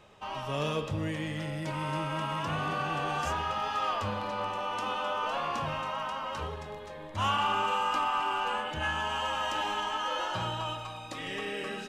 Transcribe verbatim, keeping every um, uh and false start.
The breeze